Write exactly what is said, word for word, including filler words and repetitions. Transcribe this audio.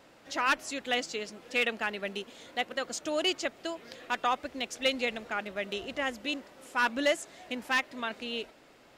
Charts utilise చేయడం కానివ్వండి, లేకపోతే ఒక స్టోరీ చెప్తూ ఆ టాపిక్ని ఎక్స్ప్లెయిన్ చేయడం కానివ్వండి, it has been fabulous. In fact మనకి